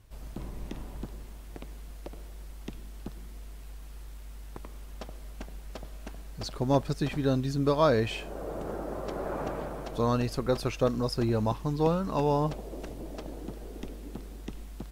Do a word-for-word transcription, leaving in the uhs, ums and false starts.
Jetzt kommen wir plötzlich wieder in diesen Bereich. Ich habe noch nicht so ganz verstanden, was wir hier machen sollen, aber